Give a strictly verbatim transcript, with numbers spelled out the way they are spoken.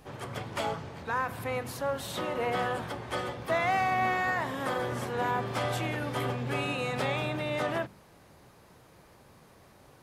Life ain't so shitty. There's a lot that you can be.